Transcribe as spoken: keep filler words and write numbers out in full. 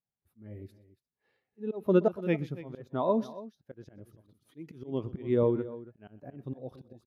mee heeft. In de loop van de dag trekken ze van west naar oost. Verder zijn er vanochtend flinke zonnige perioden. En aan het einde van de ochtend is